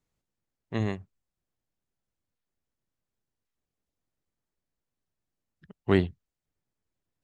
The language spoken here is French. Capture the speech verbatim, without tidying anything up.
Mhm. Oui.